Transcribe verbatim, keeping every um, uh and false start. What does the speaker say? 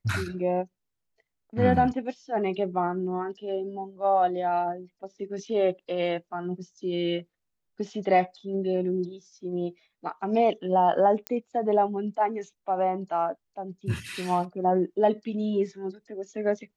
trekking. Vedo Mm. tante persone che vanno anche in Mongolia, in posti così e, e fanno questi, questi trekking lunghissimi. Ma a me la- l'altezza della montagna spaventa tantissimo, anche l'al- l'alpinismo, tutte queste cose